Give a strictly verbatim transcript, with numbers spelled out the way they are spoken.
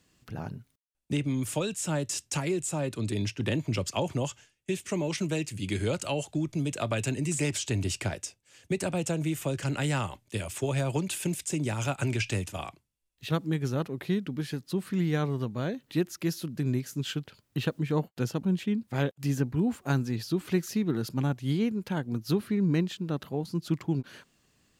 planen. Neben Vollzeit, Teilzeit und den Studentenjobs auch noch, hilft Promotion Welt wie gehört auch guten Mitarbeitern in die Selbstständigkeit. Mitarbeitern wie Volkan Ayar, der vorher rund fünfzehn Jahre angestellt war. Ich habe mir gesagt, okay, du bist jetzt so viele Jahre dabei, jetzt gehst du den nächsten Schritt. Ich habe mich auch deshalb entschieden, weil dieser Beruf an sich so flexibel ist. Man hat jeden Tag mit so vielen Menschen da draußen zu tun.